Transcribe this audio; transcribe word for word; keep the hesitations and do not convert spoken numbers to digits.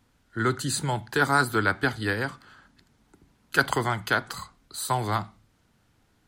Lotissement Terrasse de la Perrière, quatre-vingt-quatre, cent vingt